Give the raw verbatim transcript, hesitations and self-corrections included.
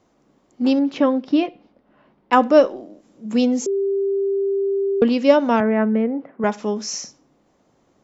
Lim Chong Keat, Albert Winsemius, Olivia Mariamne Raffles